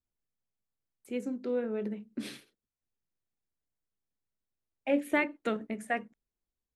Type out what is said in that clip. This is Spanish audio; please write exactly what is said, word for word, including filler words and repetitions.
Sí, es un tubo verde. Exacto, exacto.